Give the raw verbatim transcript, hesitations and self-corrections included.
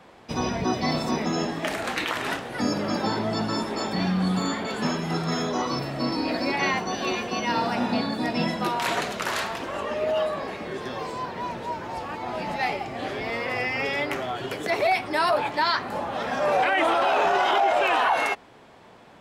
No, it's not.